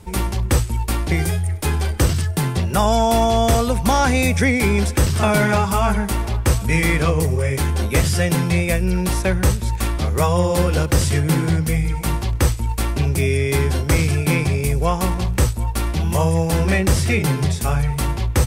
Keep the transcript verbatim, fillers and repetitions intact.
And all of my dreams are a heartbeat away. Yes, and the answers are all up to me. Give me one moment in time